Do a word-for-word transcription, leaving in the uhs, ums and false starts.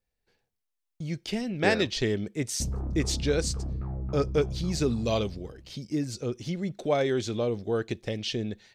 You can manage yeah. him. It's it's just uh, uh, he's a lot of work. He is a, he requires a lot of work, attention,